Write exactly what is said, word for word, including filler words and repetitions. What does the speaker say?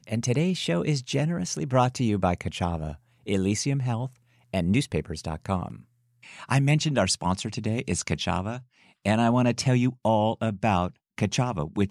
And today's show is generously brought to you by Ka'Chava, Elysium Health, and newspapers dot com. I mentioned our sponsor today is Ka'Chava, and I want to tell you all about Ka'Chava, which